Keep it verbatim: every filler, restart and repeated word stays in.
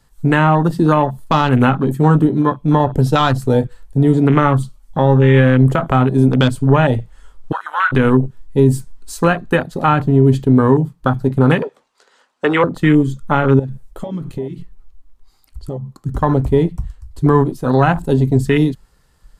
Now this is all fine in that, but if you want to do it more, more precisely, then using the mouse or the um, trackpad isn't the best way. What you want to do is select the actual item you wish to move by clicking on it. Then you want to use either the comma key, so the comma key, to move it to the left. As you can see,